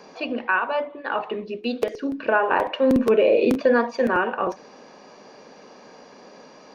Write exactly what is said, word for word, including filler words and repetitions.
heutigen Arbeiten auf dem Gebiet der Supraleitung wurde er international ausgezeichnet.